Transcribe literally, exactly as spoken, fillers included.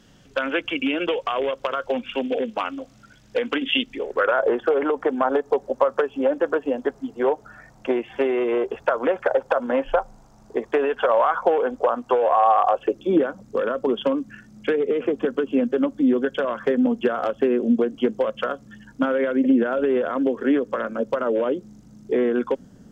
están requiriendo agua para consumo humano, en principio, ¿verdad? Eso es lo que más le preocupa al presidente. El presidente pidió que se establezca esta mesa este de trabajo en cuanto a, a sequía, ¿verdad? Porque son tres ejes que el presidente nos pidió que trabajemos ya hace un buen tiempo atrás: navegabilidad de ambos ríos, Paraná y Paraguay, el